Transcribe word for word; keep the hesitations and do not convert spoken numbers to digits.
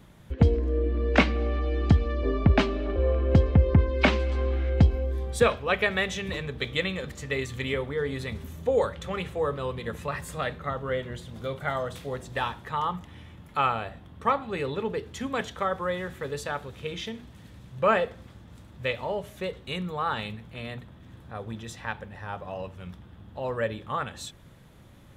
So, like I mentioned in the beginning of today's video, we are using four twenty-four millimeter flat slide carburetors from Go Power Sports dot com. Uh, probably a little bit too much carburetor for this application, but they all fit in line, and uh, we just happen to have all of them already on us.